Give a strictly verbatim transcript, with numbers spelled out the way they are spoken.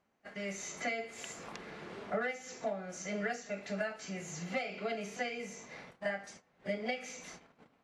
The state's response in respect to that is vague when it says that the next